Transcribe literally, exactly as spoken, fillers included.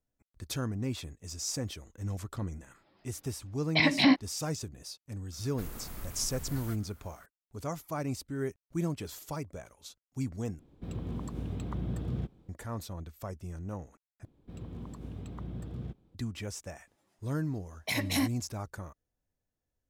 Determination is essential in overcoming them. It's this willingness, decisiveness, and resilience that sets Marines apart. With our fighting spirit, we don't just fight battles, we win them. And counts on to fight the unknown. Do just that. Learn more at marines dot com.